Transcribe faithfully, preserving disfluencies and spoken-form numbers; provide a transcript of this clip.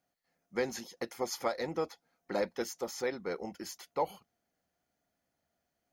Wenn sich etwas verändert, bleibt es dasselbe und ist doch